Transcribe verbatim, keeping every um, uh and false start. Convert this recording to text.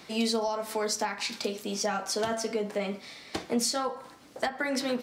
use a lot of force to actually take these out, so that's a good thing. And so that brings me